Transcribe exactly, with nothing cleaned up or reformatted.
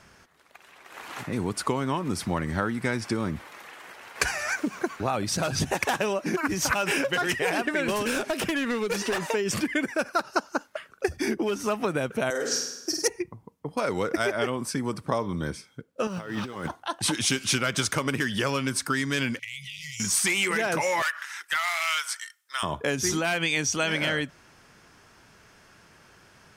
Hey, what's going on this morning? How are you guys doing? Wow, you sound, you sound very happy. Even, well, I can't even with a straight face, dude. What's up with that, Paris? What? What? I, I don't see what the problem is. How are you doing? Should, should, should I just come in here yelling and screaming and see you yes. in court? God, no. And see? slamming and slamming yeah. everything.